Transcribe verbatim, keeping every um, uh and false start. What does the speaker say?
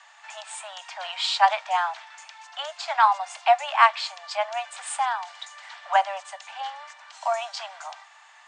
P C till you shut it down. Each and almost every action generates a sound, whether it's a ping or a jingle.